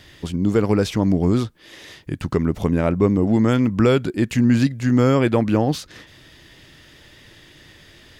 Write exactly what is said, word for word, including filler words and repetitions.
dans une nouvelle relation amoureuse. Et tout comme le premier album Woman, Blood est une musique d'humeur et d'ambiance.